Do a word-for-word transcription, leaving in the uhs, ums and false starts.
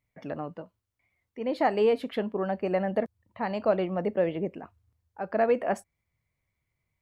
वाटलं नव्हतं. तिने शालेय शिक्षण पूर्ण केल्यानंतर ठाणे कॉलेजमध्ये प्रवेश घेतला. अकरावीत अस